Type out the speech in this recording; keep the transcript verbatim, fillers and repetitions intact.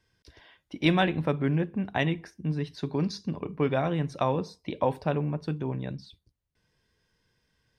Die ehemaligen Verbündeten einigten sich zugunsten Bulgariens aus die Aufteilung Mazedoniens.